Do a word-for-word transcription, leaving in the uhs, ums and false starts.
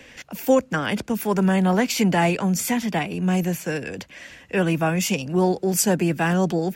A fortnight before the main election day on Saturday, May the third. Early voting will also be available